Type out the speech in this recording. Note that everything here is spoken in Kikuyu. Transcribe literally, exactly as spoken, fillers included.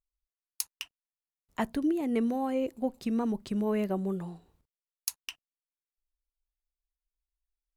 Atumia nĩ moĩ gũkima mũkimo wega mũno.